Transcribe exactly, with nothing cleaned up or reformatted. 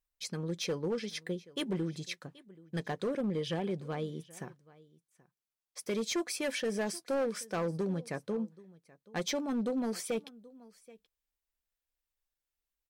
луче ложечкой и блюдечко, на котором лежали два яйца. Старичок, севший за стол, стал думать о том, о чем он думал всякий